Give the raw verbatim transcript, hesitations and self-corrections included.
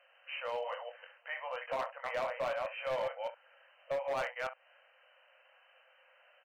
show, and people that talk to me outside the show, well, like, uh,